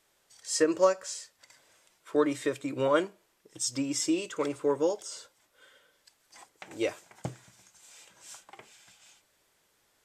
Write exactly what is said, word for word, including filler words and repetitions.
Simplex forty fifty-one. It's D C, twenty-four volts. Yeah.